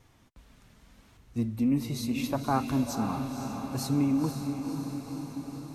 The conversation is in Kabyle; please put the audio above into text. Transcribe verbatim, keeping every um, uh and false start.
Di ddunit-is yectaq aɛeqqa n ttmer, asmi yemmut